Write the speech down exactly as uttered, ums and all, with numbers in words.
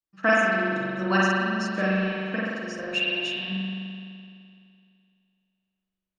President of the Western Australian Cricket Association.